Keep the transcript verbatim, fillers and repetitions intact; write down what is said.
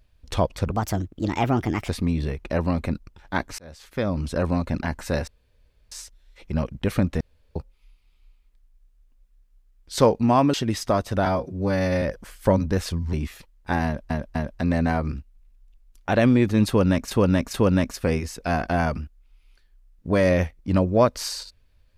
top to the bottom. You know, everyone can access music, everyone can access films, everyone can access, you know, different things. So Mom actually started out where from this reef, and and, and, and then um I then moved into a next to a next to a next phase uh, um where, you know, what's